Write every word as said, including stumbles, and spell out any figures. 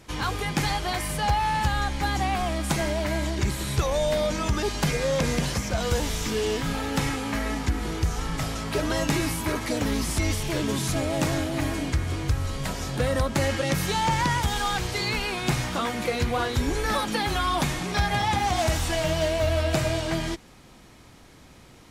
Aunque te desapareces y solo me quieras a veces. ¿Qué me diste o qué me hiciste? No sé, pero te prefiero a ti, aunque igual no te lo